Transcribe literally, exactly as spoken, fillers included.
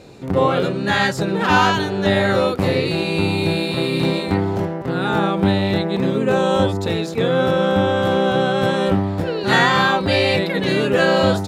Boil them nice and hot and they're okay. I'll make your noodles taste good. I'll make your noodles